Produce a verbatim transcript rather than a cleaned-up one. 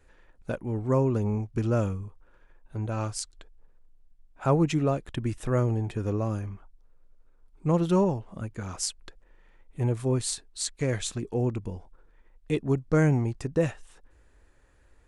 that were rolling below, and asked, "How would you like to be thrown into the lime?" "Not at all," I gasped, in a voice scarcely audible. "It would burn me to death."